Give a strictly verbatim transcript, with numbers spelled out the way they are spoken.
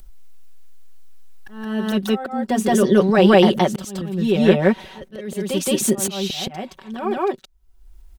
Uh, the garden doesn't, doesn't look great, great at this time of year. year. There's, there's a decent-sized shed, and there aren't